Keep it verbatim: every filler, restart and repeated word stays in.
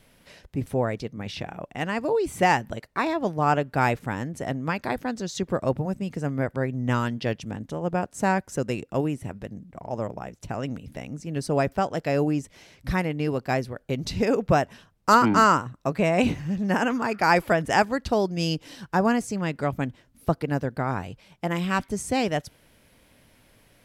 before I did my show. And I've always said, like, I have a lot of guy friends, and my guy friends are super open with me because I'm very non-judgmental about sex. So they always have been all their lives telling me things, you know, so I felt like I always kind of knew what guys were into, but uh-uh, mm. okay? None of my guy friends ever told me, I want to see my girlfriend fuck another guy. And I have to say, that's